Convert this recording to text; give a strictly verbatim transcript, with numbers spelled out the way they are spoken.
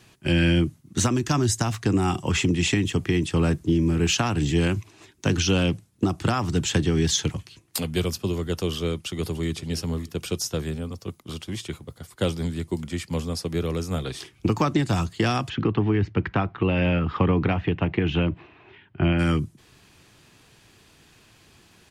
Zamykamy stawkę na osiemdziesięciopięcioletnim Ryszardzie, także naprawdę przedział jest szeroki. Biorąc pod uwagę to, że przygotowujecie niesamowite przedstawienia, no to rzeczywiście chyba w każdym wieku gdzieś można sobie rolę znaleźć. Dokładnie tak. Ja przygotowuję spektakle, choreografie takie, że e,